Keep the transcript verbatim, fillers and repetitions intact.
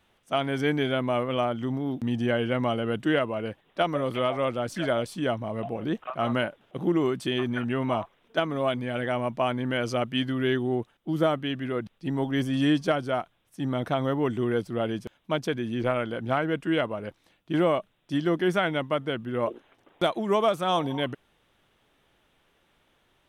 စာနယ်ဇင်းတွေထဲမှာဟလာလူမှုမီဒီယာတွေထဲမှာလည်းပဲတွေ့ရပါတယ်တပ်မတော်ဆိုတာတော့ဒါရှိတာရှိရမှာပဲပေါ့လေဒါပေမဲ့အခုလိုအခြေအနေမျိုးမှာတပ်မတော်ကနေရာတကာမှာပါနေမဲ့အစားပြည်သူတွေကိုဦးစားပေးပြီးတော့ဒီမိုကရေစီရေးကြကြစီမံခန့်ခွဲဖို့လိုတယ်ဆိုတာတွေမှတ်ချက်တွေရေးထားတယ်လည်းအများကြီးပဲတွေ့ရပါတယ်ဒီတော့ဒီလိုကိစ္စတွေနဲ့ပတ်သက်ပြီးတော့ဥရောပစံအောင်အနေနဲ့